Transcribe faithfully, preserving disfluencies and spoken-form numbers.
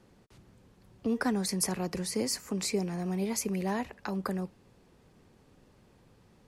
Un canó sense retrocés funciona de manera similar a un canó